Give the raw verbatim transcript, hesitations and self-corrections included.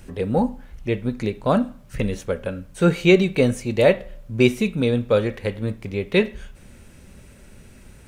demo. Let me click on finish button. So here you can see that basic Maven project has been created.